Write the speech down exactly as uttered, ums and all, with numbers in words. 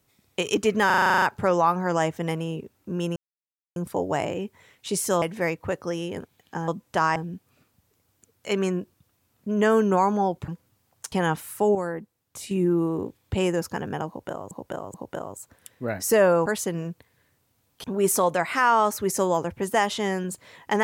it, it did not prolong her life in any meaningful way. She still died very quickly and uh, died. I mean, no normal person can afford to pay those kind of medical bills, bills, bills. Right. So, person, we sold their house, we sold all their possessions, and